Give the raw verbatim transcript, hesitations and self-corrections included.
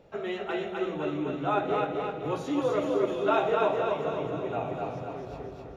में अय्युल वलीउल्लाह वसीयु रसूलुल्लाह